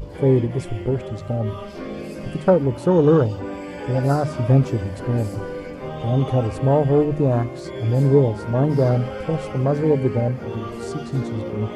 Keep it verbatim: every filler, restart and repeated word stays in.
afraid this would burst his gum. But the trout looked so alluring that at last he ventured the experiment. John cut a small hole with the axe, and then Will, lying down, thrust the muzzle of the gun about six inches beneath